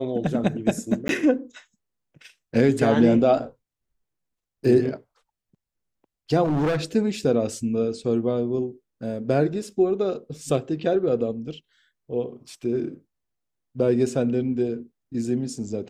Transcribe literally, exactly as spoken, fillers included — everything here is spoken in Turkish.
olacağım gibisinden. Evet abi, yani Yani daha hı e, hı, ya uğraştığım işler aslında survival. E, Berges bu arada sahtekar bir adamdır. O işte belgesellerini de izlemişsin zaten.